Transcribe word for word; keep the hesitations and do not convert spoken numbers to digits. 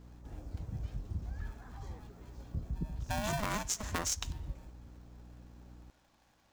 Мне нравится хаски.